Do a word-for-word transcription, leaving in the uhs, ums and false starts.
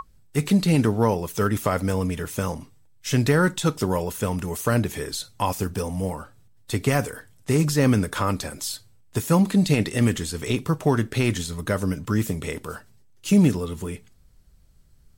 It contained a roll of thirty-five millimeter film. Shandera took the roll of film to a friend of his, author Bill Moore. Together, they examined the contents. The film contained images of eight purported pages of a government briefing paper. Cumulatively,